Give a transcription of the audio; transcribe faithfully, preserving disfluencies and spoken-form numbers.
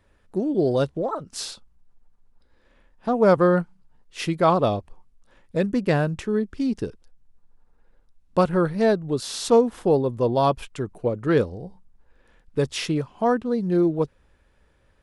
school at once. However, she got up and began to repeat it. But her head was so full of the lobster quadrille that she hardly knew what